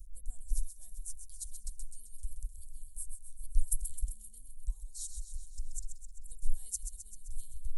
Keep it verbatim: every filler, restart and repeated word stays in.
They brought up three rifles, each man took the lead of a camp of Indians, and passed the afternoon in a bottle shooting contest, with a prize for the winning camp.